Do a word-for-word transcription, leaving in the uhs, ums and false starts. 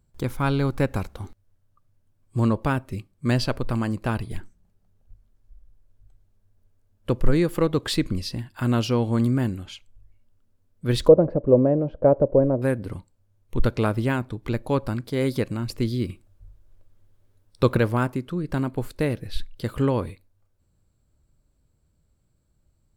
Κεφάλαιο τέταρτο. Μονοπάτι μέσα από τα μανιτάρια. Το πρωί ο Φρόντο ξύπνησε αναζωογονημένος. Βρισκόταν ξαπλωμένος κάτω από ένα δέντρο, που τα κλαδιά του πλεκόταν και έγερναν στη γη. Το κρεβάτι του ήταν από φτέρες και χλόι.